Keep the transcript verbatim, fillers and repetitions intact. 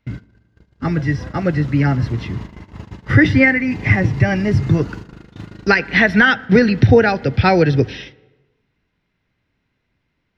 I'm gonna just, I'm gonna just be honest with you. Christianity has done this book, like, has not really poured out the power of this book.